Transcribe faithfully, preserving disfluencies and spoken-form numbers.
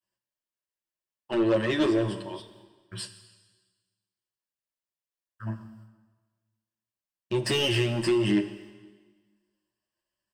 Com os amigos, né? Os, os... Entendi, entendi.